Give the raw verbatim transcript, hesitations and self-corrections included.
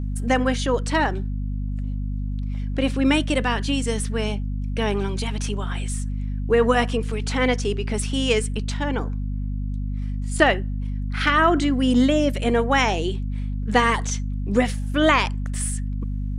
then we're short term. But if we make it about Jesus, we're going longevity-wise. We're working for eternity because he is eternal. So, how do we live in a way that reflects